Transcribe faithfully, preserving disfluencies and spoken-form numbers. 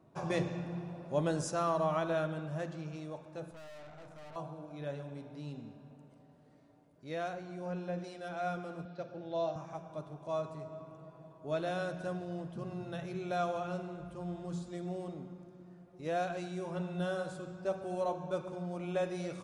به ومن سار على منهجه واقتفى أثره إلى يوم الدين. يا أيها الذين آمنوا اتقوا الله حق تقاته ولا تموتن إلا وأنتم مسلمون. يا أيها الناس اتقوا ربكم الذي